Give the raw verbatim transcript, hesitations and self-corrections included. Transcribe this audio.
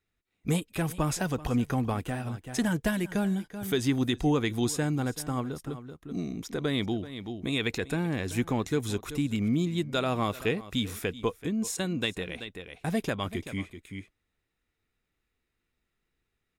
Mais quand vous pensez à votre premier compte bancaire, tu sais, dans le temps à l'école, vous faisiez vos dépôts avec vos scènes dans la petite enveloppe. Hum, c'était bien beau. Mais avec le temps, ce vieux compte-là vous a coûté des milliers de dollars en frais, puis vous ne faites pas une scène d'intérêt. Avec la Banque Q,